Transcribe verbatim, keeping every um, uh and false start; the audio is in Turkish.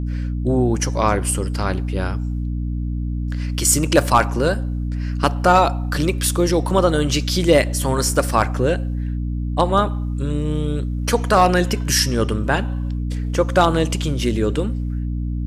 Uuu çok ağır bir soru Talip ya. Kesinlikle farklı. Hatta klinik psikoloji okumadan öncekiyle sonrası da farklı. Ama hmm, çok daha analitik düşünüyordum ben. Çok daha analitik inceliyordum.